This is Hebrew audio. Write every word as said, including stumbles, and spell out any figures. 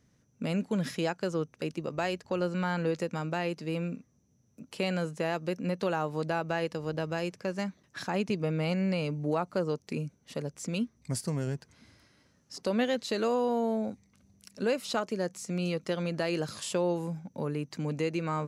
מעין קונחייה כזאת, הייתי בבית כל הזמן, לא יוצאת מהבית, ואם כן, אז זה היה נטו לעבודה בית, עבודה בית כזה. חייתי במעין בועה כזאת של עצמי. מה זאת אומרת? זאת אומרת שלא לא אפשרתי לעצמי יותר מדי לחשוב, או להתמודד עם, ה,